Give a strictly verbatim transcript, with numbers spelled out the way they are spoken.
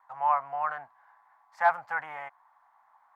Tomorrow morning, seven thirty a m